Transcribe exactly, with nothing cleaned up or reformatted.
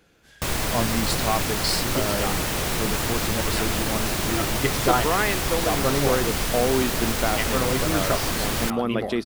on these topics uh, for the fourteen episodes you wanted to do. You get to so die. Brian filming running where it's always been fascinating. And one like Jason.